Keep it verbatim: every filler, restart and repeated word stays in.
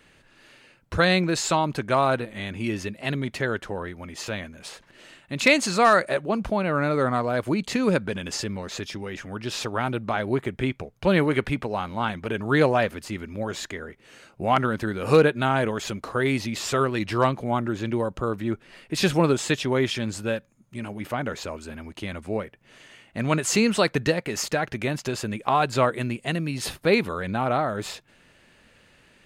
praying this psalm to God, and he is in enemy territory when he's saying this. And chances are, at one point or another in our life, we too have been in a similar situation. We're just surrounded by wicked people. Plenty of wicked people online, but in real life, it's even more scary. Wandering through the hood at night, or some crazy, surly drunk wanders into our purview. It's just one of those situations that, you know, we find ourselves in and we can't avoid. And when it seems like the deck is stacked against us and the odds are in the enemy's favor and not ours,